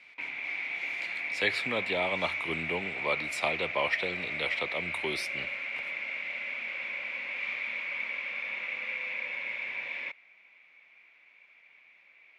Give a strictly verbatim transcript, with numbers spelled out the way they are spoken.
Sechshundert Jahre nach Gründung war die Zahl der Baustellen in der Stadt am größten.